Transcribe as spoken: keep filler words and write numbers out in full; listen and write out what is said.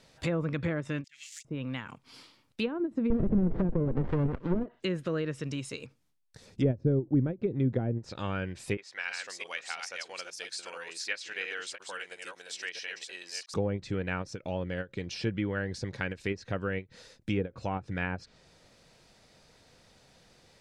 pales in comparison to what we're seeing now. Beyond the severe economic shock we're witnessing, what is the latest in D C? Yeah, so we might get new guidance on face masks from the White House. That's one of the big stories. Yesterday, there was reporting that the administration is going to announce that all Americans should be wearing some kind of face covering, be it a cloth mask.